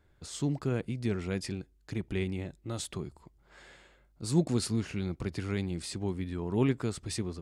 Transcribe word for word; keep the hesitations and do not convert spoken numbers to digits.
сумка и держатель крепления на стойку. Звук вы слышали на протяжении всего видеоролика. Спасибо за